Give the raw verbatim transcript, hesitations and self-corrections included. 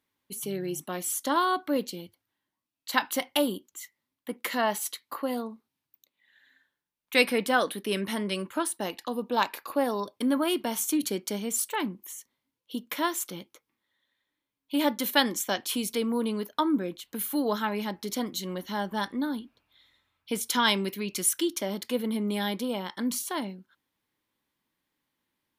Series by Star Bridget. Chapter eight. The Cursed Quill. Draco dealt with the impending prospect of a black quill in the way best suited to his strengths. He cursed it. He had defence that Tuesday morning with Umbridge before Harry had detention with her that night. His time with Rita Skeeter had given him the idea, and so,